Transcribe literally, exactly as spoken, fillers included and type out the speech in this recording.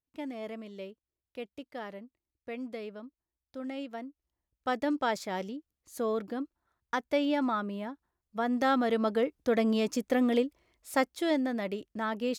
കുളിക്ക നേരമില്ലൈ, കെട്ടിക്കാരൻ, പെൺദൈവം, തുണൈവൻ, പദം പാശാലി, സോർഗം, അത്തയ്യ മാമിയ, വന്ദാ മരുമകൾ തുടങ്ങിയ ചിത്രങ്ങളിൽ സച്ചു എന്ന നടി നാഗേഷ്